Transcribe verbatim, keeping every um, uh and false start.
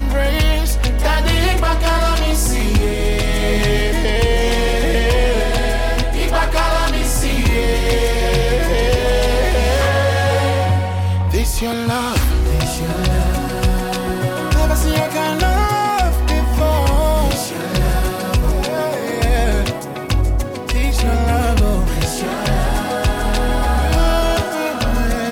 embrace. Daddy, Ibakala me see. Ibakala me see. This your love. This your love. Never see your kind of love before. This your love. Yeah, yeah. This your love. Oh. This your love.